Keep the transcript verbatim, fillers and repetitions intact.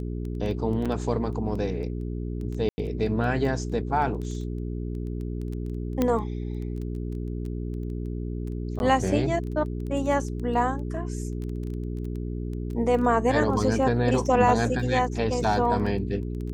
eh, con una forma como de, de, de mallas de palos. No. Okay. Las sillas son sillas blancas de madera. Pero no sé si has visto las sillas que son exactamente